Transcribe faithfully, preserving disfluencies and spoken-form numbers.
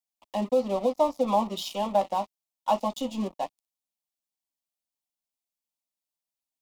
impose le recensement des chiens bâtards assorti d'une taxe.